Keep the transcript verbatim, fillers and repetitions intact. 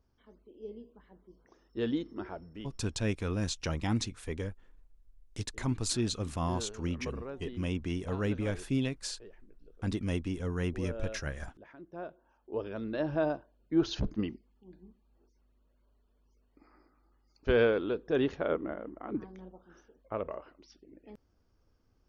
Not to take a less gigantic figure, it compasses a vast region. It may be Arabia Felix, and it may be Arabia Petrea.